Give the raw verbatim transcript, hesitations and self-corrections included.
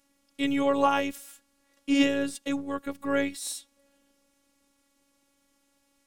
in your life is a work of grace.